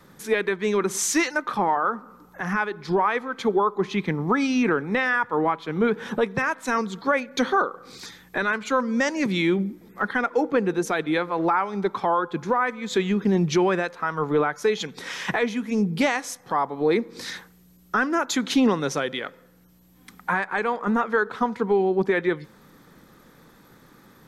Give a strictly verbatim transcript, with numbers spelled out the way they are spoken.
It's the idea of being able to sit in a car and have it drive her to work where she can read or nap or watch a movie. Like, that sounds great to her. And I'm sure many of you are kind of open to this idea of allowing the car to drive you so you can enjoy that time of relaxation. As you can guess, probably, I'm not too keen on this idea. I, I don't, I'm not very comfortable with the idea of